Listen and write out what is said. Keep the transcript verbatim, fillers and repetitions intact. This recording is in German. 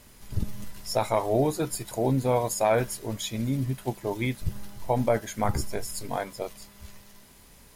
Saccharose, Zitronensäure, Salz und Chininhydrochlorid kommen bei Geschmackstests zum Einsatz.